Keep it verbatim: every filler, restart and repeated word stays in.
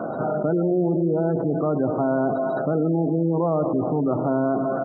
فالموريات قدحا فالمغيرات صبحا